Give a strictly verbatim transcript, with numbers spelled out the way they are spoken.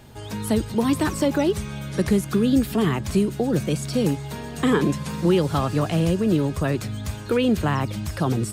So why is that so great? Because Green Flag do all of this too. And we'll halve your A A renewal quote. Green Flag, common